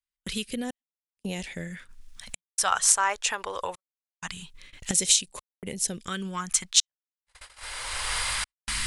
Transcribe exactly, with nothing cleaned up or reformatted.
but he could not look at her. He saw a sigh tremble over her body, as if she quivered in some unwanted chill.